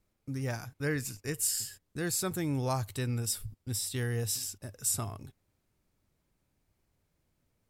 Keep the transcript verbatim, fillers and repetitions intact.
yeah, there's it's there's something locked in this mysterious song.